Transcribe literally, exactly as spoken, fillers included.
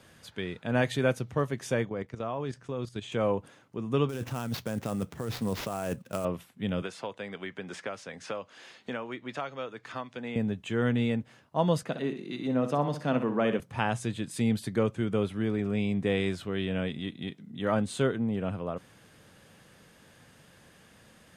Spee. And actually, that's a perfect segue because I always close the show with a little bit of time spent on the personal side of, you know, this whole thing that we've been discussing. So, you know, we, we talk about the company and the journey and almost, you know, it's almost kind of a rite of passage, it seems, to go through those really lean days where, you know, you, you, you're uncertain, you don't have a lot of